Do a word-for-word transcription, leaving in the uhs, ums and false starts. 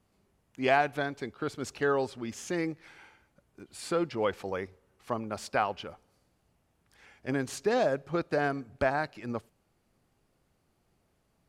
The Advent and Christmas carols we sing so joyfully from nostalgia, and instead put them back in the